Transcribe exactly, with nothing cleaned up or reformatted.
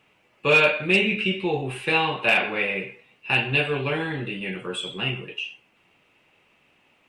But maybe people who felt that way had never learned a universal language.